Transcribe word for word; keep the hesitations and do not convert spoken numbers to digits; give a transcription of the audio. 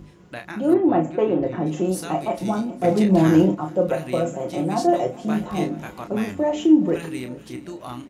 During my stay in the country, I ate one every morning after breakfast and another at tea time, a refreshing break.